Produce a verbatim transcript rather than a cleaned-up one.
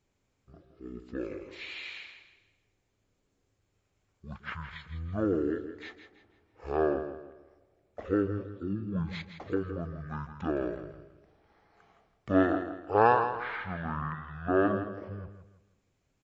of us, which is not how com always commonly done, but actually local